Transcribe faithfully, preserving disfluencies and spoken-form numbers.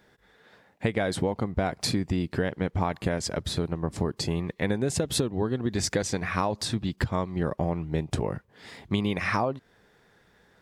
Hey guys, welcome back to the Grant Mitt Podcast, episode number fourteen. And in this episode, we're going to be discussing how to become your own mentor, meaning how